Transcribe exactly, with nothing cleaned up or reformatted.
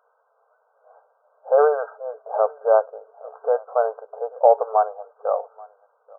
Harry refused to help Jackie, instead planning to take all the money himself.